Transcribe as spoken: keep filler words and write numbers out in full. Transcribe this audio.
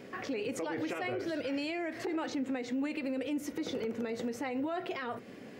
Exactly. It's like we're shadows. saying to them, in the era of too much information, we're giving them insufficient information. We're saying, work it out.